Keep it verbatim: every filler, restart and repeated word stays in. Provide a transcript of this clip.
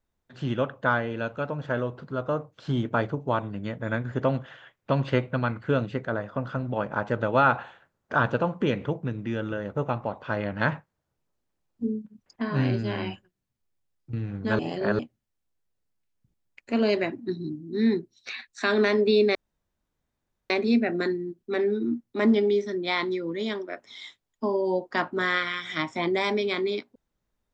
ขี่รถไกลแล้วก็ต้องใช้รถแล้วก็ขี่ไปทุกวันอย่างเงี้ยดังนั้นก็คือต้องต้องเช็คน้ำมันเครื่องเช็คอะไรค่อนข้างบ่อยอาจจะแบบว่าอาจจะต้องเปลี่ยนทุกหนึ่งเดือนเลยเพื่อความปลอดภัยอะนะอืมใช่อืใช่ค่ะมอืมนั่นแหนั่นแหละละก็เลยแบบอือหือครั้งนั้นดีนะที่แบบมันมันมันยังมีสัญญาณอยู่ได้ยังแบบโทรกลับมาหาแฟนได้ไม่งั้นนี่